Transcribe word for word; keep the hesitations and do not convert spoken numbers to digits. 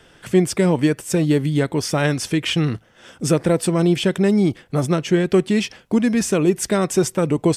Finského vědce jeví jako science fiction. Zatracovaný však není, naznačuje totiž, kudy by se lidská cesta do kosmosu